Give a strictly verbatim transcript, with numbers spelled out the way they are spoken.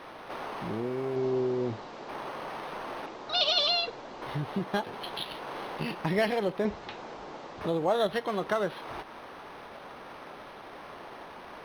Agárralo, ten. Los guardas, ¿eh? Cuando acabes.